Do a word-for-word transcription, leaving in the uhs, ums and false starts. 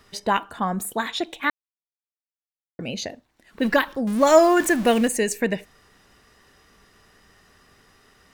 dot com slash academy information. We've got loads of bonuses for the